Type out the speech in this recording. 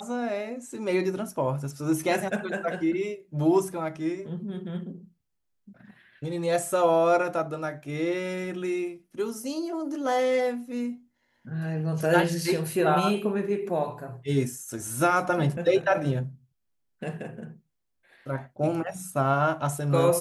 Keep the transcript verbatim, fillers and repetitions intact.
é esse meio de transporte. As pessoas esquecem as coisas aqui, buscam aqui. Menininha, essa hora tá dando aquele friozinho de leve. Ai, vontade de Tá assistir um filminho e deitado. comer pipoca. Isso, exatamente, deitadinha. Para começar a Qual semana.